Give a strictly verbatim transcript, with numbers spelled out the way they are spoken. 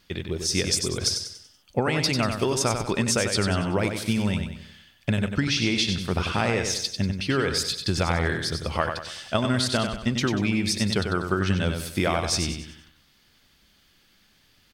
with C S Lewis, orienting our philosophical insights around right feeling and an appreciation for the highest and purest desires of the heart. Eleanor Stump interweaves into her version of Theodicy